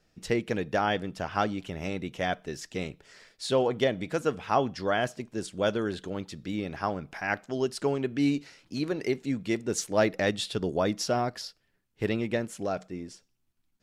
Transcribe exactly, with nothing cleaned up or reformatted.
taking a dive into how you can handicap this game. So again, because of how drastic this weather is going to be and how impactful it's going to be, even if you give the slight edge to the White Sox hitting against lefties,